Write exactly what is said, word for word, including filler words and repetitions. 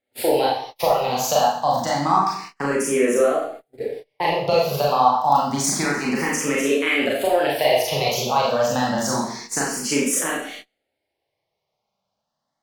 former Prime Minister of Denmark. Hello to you as well. Good. And both of them are on the Security and Defence Committee and the Foreign Affairs Committee, either as members or substitutes. Uh,